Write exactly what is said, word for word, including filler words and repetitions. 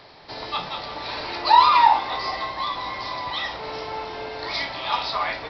I'm sorry.